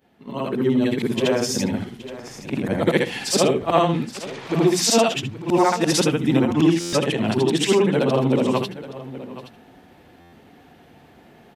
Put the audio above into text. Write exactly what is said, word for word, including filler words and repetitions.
Well, I've been giving you a bit of jazz singer. Okay. So, um, with such black, sort of, you know, belief, such a matter, it's true that